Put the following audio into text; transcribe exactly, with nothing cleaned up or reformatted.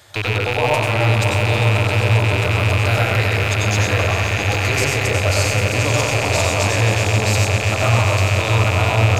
Tärkeää,